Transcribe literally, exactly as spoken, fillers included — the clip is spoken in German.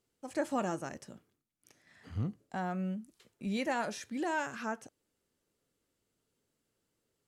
auf der Vorderseite. Mhm. Ähm, jeder Spieler hat